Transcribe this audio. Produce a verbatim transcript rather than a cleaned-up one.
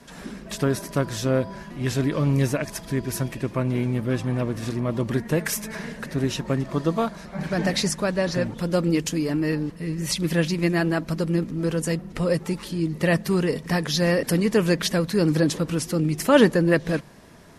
Czy to jest tak, że jeżeli on nie zaakceptuje piosenki, to pani jej nie weźmie, nawet jeżeli ma dobry tekst, który się pani podoba? Chyba tak się składa, że podobnie czujemy. Jesteśmy wrażliwi na, na podobny rodzaj poetyki, literatury. Także to nie to, że kształtuje on, wręcz po prostu on mi tworzy ten reper.